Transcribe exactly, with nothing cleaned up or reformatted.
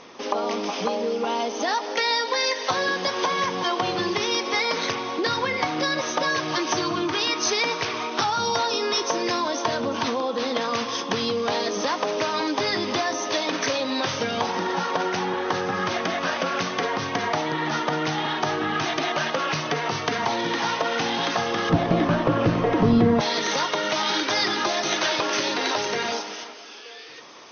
We will rise up and we follow the path that we believe in. No, we're not gonna stop until we reach it. Oh, all you need to know is that we're holding on. We rise up from the dust and claim our throne. We rise up.